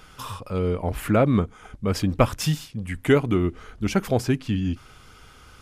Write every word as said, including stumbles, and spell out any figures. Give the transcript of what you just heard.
euh, en flammes, bah, c'est une partie du cœur de, de chaque Français qui...